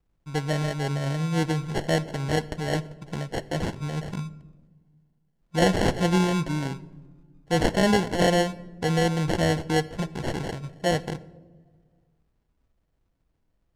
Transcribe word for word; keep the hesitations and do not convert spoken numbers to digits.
Less heavy and deep. The stand is better than the has with